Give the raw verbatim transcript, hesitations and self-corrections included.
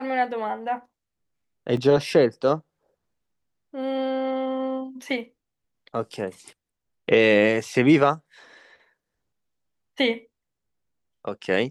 una domanda. Hai già scelto? Mm, sì, Ok. E sei viva? sì, Ok.